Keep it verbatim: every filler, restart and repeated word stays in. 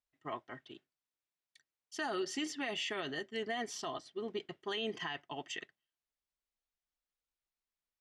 property. So, since we are sure that the lens source will be a plane type object,